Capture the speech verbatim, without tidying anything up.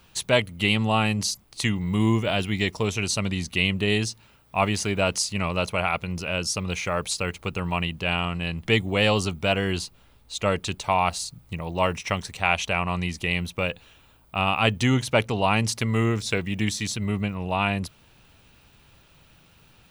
expect game lines to move as we get closer to some of these game days. Obviously, that's you know that's what happens as some of the sharps start to put their money down and big whales of bettors start to toss you know large chunks of cash down on these games. But uh, I do expect the lines to move. So if you do see some movement in the lines,